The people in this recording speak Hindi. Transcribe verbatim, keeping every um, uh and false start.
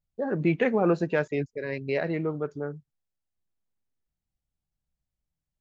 यार बीटेक वालों से क्या सेल्स कराएंगे यार ये लोग, मतलब।